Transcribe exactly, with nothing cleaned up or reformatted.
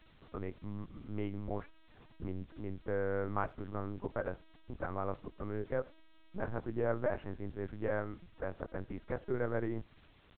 még, még most, mint, mint uh, márciusban, amikor Perez után választottam őket, mert hát ugye versenyszintre is ugye Verstappen tíz kettőre veri,